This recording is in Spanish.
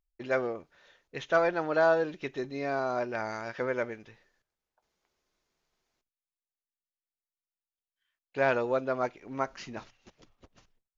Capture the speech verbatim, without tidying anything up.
La- estaba enamorada del que tenía la gemela mente. Claro, Wanda Mac- Maximoff.